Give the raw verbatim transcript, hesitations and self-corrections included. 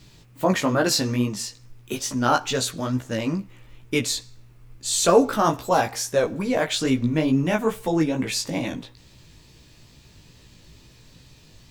Functional medicine means it's not just one thing. It's so complex that we actually may never fully understand.